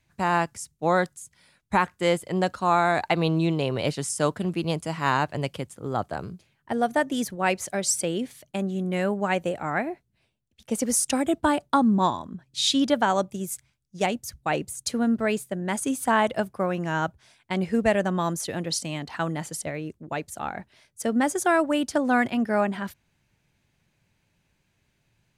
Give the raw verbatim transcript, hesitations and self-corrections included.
backpack, sports practice in the car. I mean, you name it. It's just so convenient to have, and the kids love them. I love that these wipes are safe, and you know why they are? Because it was started by a mom. She developed these Yipes wipes to embrace the messy side of growing up, and who better than moms to understand how necessary wipes are. So messes are a way to learn and grow and have